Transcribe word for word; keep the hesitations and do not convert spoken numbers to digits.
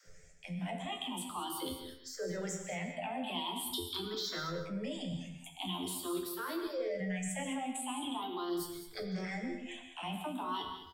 in my podcast closet. So there was Beth, our guest, and Michelle and me. And I was so excited, and I said how excited I was. And then I forgot